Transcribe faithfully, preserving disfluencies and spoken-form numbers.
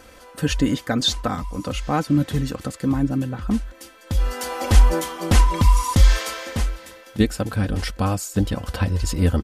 verstehe ich ganz stark unter Spaß und natürlich auch das gemeinsame Lachen. Wirksamkeit und Spaß sind ja auch Teile des Ehrenamts.